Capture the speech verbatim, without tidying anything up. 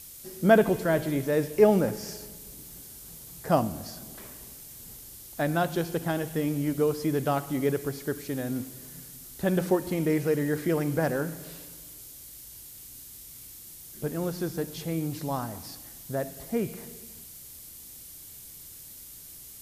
medical tragedies as illness comes. And not just the kind of thing you go see the doctor, you get a prescription, and ten to fourteen days later you're feeling better. But illnesses that change lives, that take